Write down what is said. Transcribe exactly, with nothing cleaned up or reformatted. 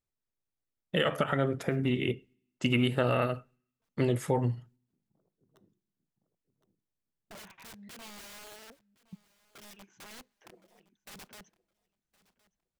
ايه اكتر حاجة بتحبي تجيبيها من الفرن؟ بحب ال- الفرايد البطاطس.